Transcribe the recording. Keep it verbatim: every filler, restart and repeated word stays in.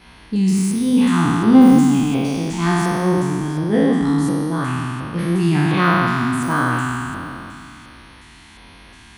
You see how moving it is has over the rhythms of life if we are having inspired.